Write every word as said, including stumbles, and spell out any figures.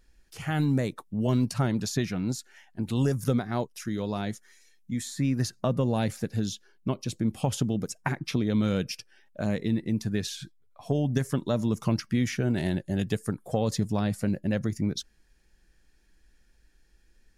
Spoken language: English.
can make one-time decisions and live them out through your life, you see this other life that has not just been possible, but actually emerged uh, in, into this whole different level of contribution and, and a different quality of life and, and everything that's